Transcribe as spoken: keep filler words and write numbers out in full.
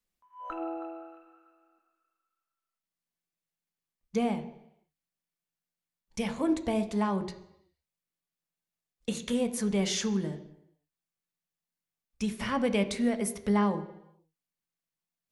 Der. Der Hund bellt laut. Ich gehe zu der Schule. Die Farbe der Tür ist blau.